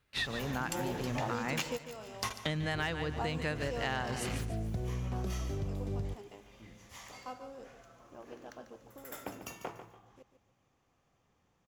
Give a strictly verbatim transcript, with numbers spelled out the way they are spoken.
actually, not medium high. And then I would think of it as